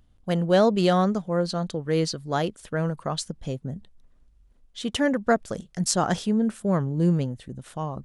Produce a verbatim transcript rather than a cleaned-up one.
when well beyond the horizontal rays of light thrown across the pavement. She turned abruptly and saw a human form looming through the fog.